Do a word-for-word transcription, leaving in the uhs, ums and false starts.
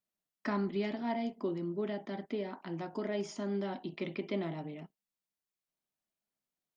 Kanbriar garaiko denbora tartea aldakorra izan da ikerketen arabera.